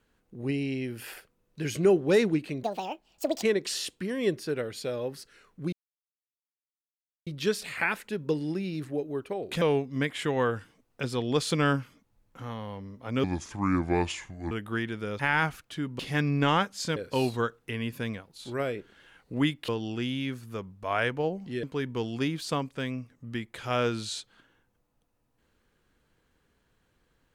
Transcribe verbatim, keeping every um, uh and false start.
we've, there's no way we can go there. So we can't experience it ourselves. We We just have to believe what we're told. So make sure, as a listener, um, I know the three of us would agree to this, have to, cannot simply yes. over anything else. Right. We believe the Bible, yeah. simply believe something because